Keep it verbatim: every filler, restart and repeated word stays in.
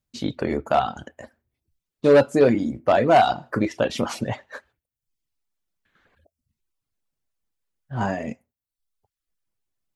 しいというか、主張が強い場合は首振ったりしますね。はい。